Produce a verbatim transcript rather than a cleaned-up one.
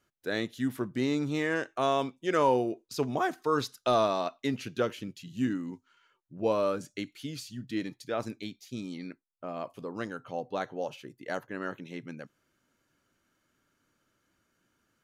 Thank you for being here. Um, you know, so my first uh, introduction to you was a piece you did in two thousand eighteen uh, for The Ringer called Black Wall Street, the African-American haven that